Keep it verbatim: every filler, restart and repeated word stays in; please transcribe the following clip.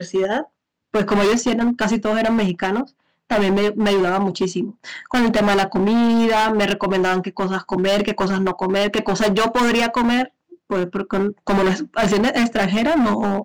universidad, pues como ellos eran, casi todos eran mexicanos, también me, me ayudaba muchísimo con el tema de la comida, me recomendaban qué cosas comer, qué cosas no comer, qué cosas yo podría comer, pues porque como al ser extranjera no,